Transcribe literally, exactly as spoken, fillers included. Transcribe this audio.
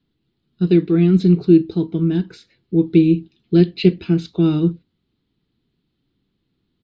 Other brands include Pulpamex, Whoopee, Leche Pascual,